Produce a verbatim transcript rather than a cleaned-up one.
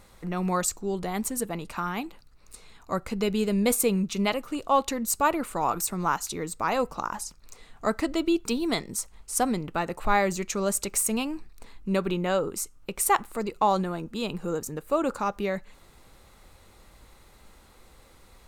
No more school dances of any kind? Or could they be the missing, genetically altered spider frogs from last year's bio class? Or could they be demons, summoned by the choir's ritualistic singing? Nobody knows, except for the all-knowing being who lives in the photocopier.